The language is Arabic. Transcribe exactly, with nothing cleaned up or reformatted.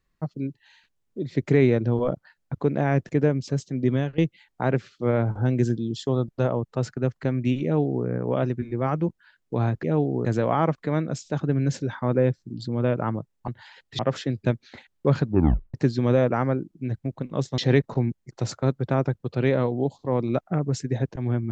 في الفكرية، اللي هو أكون قاعد كده مسيستم دماغي، عارف آه، هنجز الشغل ده أو التاسك ده في كام دقيقة و- وأقلب اللي بعده وهكذا وكذا. وأعرف كمان أستخدم الناس اللي حواليا في زملاء العمل. طبعاً معرفش أنت واخد بالك زملاء العمل إنك ممكن أصلا تشاركهم التاسكات بتاعتك بطريقة أو بأخرى ولا لأ، بس دي حتة مهمة.